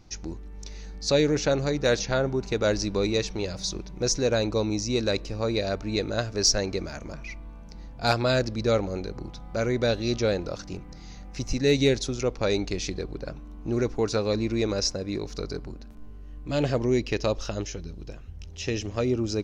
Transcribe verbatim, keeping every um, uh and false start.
بود. سایه روشن‌هایی در چرم بود که بر زیباییش می‌افزود، مثل رنگامیزی لکه‌های ابری محو سنگ مرمر. احمد بیدار مانده بود. برای بقیه جا انداختیم. فتیله گرتوز را پایین کشیده بودم. نور پرتقالی روی مثنوی افتاده بود. من هم روی کتاب خم شده بودم. چشم‌های روزگار